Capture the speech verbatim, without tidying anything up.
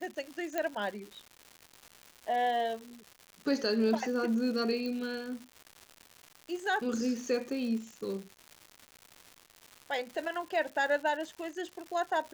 Eu tenho dois armários. Um, pois estás mesmo a precisar de dar aí uma... Exato. Um reset a isso. Bem, também não quero estar a dar as coisas porque lá está,